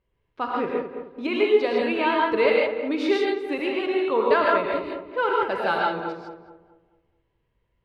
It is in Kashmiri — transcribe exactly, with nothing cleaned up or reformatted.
فخر ییٚلہِ چندریان ترٛے مشن سری ہری کوٹا پٮ۪ٹھ ہیوٚر کھسان وٕچھ۔